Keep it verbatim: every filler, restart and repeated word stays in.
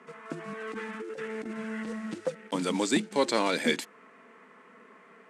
Unser Musikportal hält